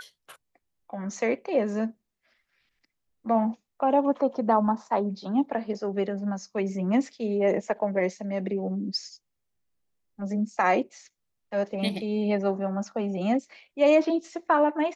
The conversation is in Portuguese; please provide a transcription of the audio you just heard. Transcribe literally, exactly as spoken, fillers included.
Com certeza. Bom, agora eu vou ter que dar uma saidinha para resolver umas coisinhas, que essa conversa me abriu uns, uns insights. Eu tenho que resolver umas coisinhas. E aí a gente se fala mais